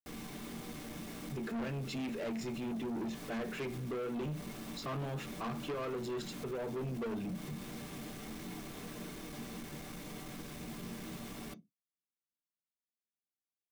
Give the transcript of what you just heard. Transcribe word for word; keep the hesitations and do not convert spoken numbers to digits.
The current chief executive is Patrick Birley, son of archaeologist Robin Birley.